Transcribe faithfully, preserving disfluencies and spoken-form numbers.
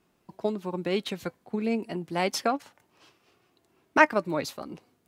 balkon voor een beetje verkoeling en blijdschap. Maak er wat moois van.